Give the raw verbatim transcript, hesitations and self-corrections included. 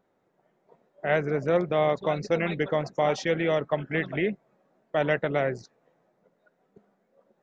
As a result, the consonant becomes partially or completely palatalized.